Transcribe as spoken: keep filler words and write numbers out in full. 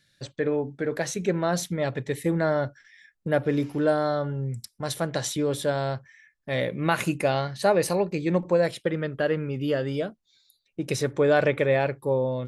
pero, pero casi que más me apetece una, una película mm, más fantasiosa, eh, mágica, ¿sabes? Algo que yo no pueda experimentar en mi día a día y que se pueda recrear con,